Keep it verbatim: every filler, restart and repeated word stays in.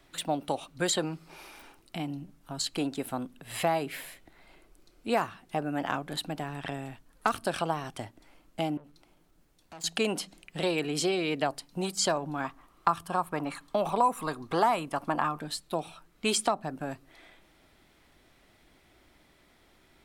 Ik vond toch Bussum. En als kindje van vijf, ja, hebben mijn ouders me daar uh, achtergelaten. En als kind realiseer je dat niet zo, maar achteraf ben ik ongelooflijk blij dat mijn ouders toch die stap hebben